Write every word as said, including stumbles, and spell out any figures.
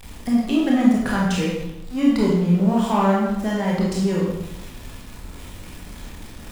And even in the country, you did me more harm than I did you.